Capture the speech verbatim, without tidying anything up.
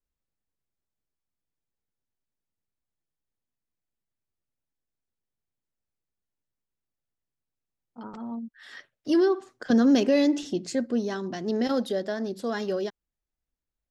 哦，因为可能每个人体质不一样吧，你没有觉得你做完有氧？